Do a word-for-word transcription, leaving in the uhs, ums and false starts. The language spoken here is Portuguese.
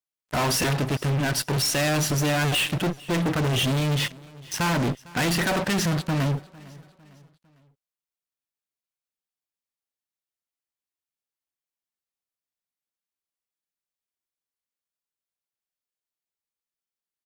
ao certo determinados processos, e acho que tudo é culpa da gente, sabe? Aí você acaba pensando também.